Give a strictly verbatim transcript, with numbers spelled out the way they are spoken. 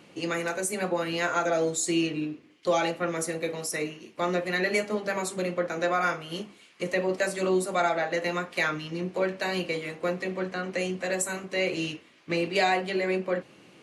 imagínate si me ponía a traducir toda la información que conseguí. Cuando al final del día esto es un tema súper importante para mí, este podcast yo lo uso para hablar de temas que a mí me importan y que yo encuentro importantes e interesantes y maybe a alguien le va a importar.